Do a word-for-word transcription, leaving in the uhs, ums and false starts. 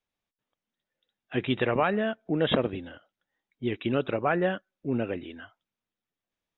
A qui treballa, una sardina, i a qui no treballa, una gallina.